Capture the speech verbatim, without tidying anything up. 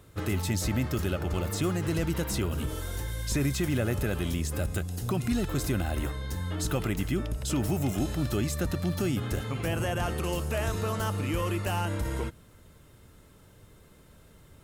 del censimento della popolazione e delle abitazioni. Se ricevi la lettera dell'Istat, compila il questionario. Scopri di più su w w w punto istat punto i t. Non perdere altro tempo è una priorità.